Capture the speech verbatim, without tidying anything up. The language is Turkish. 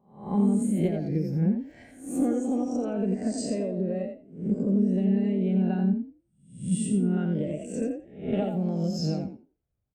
Anlamsız geldi gözüme. Sonra son haftalarda birkaç şey oldu ve bu konu üzerine yeniden düşünmem gerekti. Birazdan anlatacağım.